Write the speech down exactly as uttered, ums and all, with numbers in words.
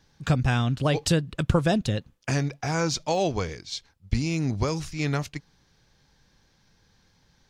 compound, like well, to prevent it. And as always, being wealthy enough to